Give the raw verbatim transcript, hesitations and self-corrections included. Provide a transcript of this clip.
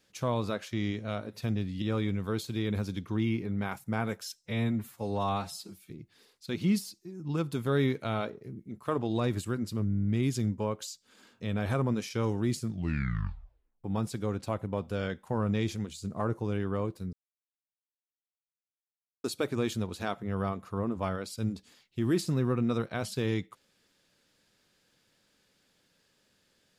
Charles actually uh, attended Yale University and has a degree in mathematics and philosophy. So he's lived a very uh, incredible life. He's written some amazing books. And I had him on the show recently, a couple months ago, to talk about the coronation, which is an article that he wrote, and the speculation that was happening around coronavirus. And he recently wrote another essay